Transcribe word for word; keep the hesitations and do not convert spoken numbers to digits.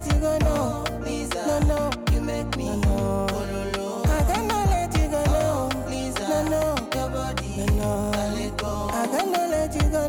you go, no, Lisa. No, no, you make me no, no. I cannot let you go, no, Lisa. No, no, your body, no, no. I let go. I cannot let you go.